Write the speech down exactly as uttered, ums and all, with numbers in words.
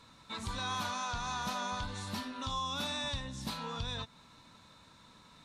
Quizás no es bueno.